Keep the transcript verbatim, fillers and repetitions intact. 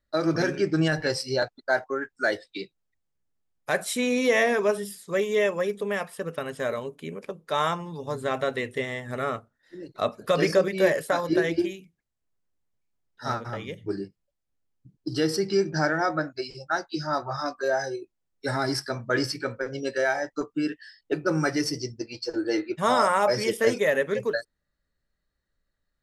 और उधर की दुनिया कैसी है आपकी कारपोरेट लाइफ की? अच्छी ही है, बस वही है, वही तो मैं आपसे बताना चाह रहा हूँ कि मतलब काम बहुत ज्यादा देते हैं, है ना। अब कभी जैसे कभी तो कि ऐसा हाँ, होता है एक, कि, एक हाँ हाँ हाँ बताइए। बोलिए। जैसे कि एक धारणा बन गई है ना कि हाँ वहां गया है, यहाँ इस कम, बड़ी सी कंपनी में गया है तो फिर एकदम मजे से जिंदगी चल रही होगी, हाँ, आप ये पैसे सही पैसे कह रहे हैं, बिल्कुल। पैसे।